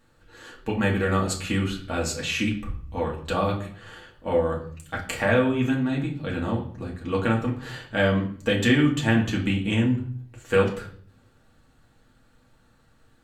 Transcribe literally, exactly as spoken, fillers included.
but maybe they're not as cute as a sheep or a dog or a cow even, maybe, I don't know, like looking at them. Um, they do tend to be in filth